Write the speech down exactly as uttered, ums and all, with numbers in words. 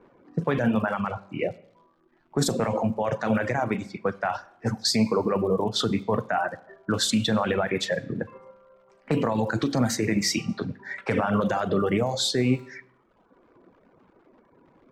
e poi dà il nome alla malattia. Questo però comporta una grave difficoltà per un singolo globulo rosso di portare l'ossigeno alle varie cellule e provoca tutta una serie di sintomi che vanno da dolori ossei,